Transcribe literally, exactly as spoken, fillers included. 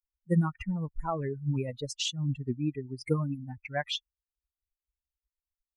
The nocturnal prowler whom we had just shown to the reader was going in that direction.